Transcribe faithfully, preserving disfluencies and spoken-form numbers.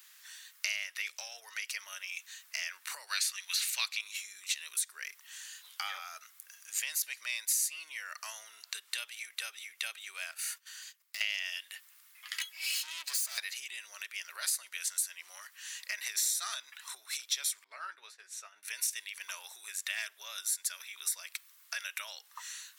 and they all were making money, and pro wrestling was fucking huge, and it was great. Yep. Um, Vince McMahon Senior owned the W W F, and he decided he didn't want to be in the wrestling business anymore, and his son, who he just learned was his son, Vince didn't even know who his dad was until he was like an adult,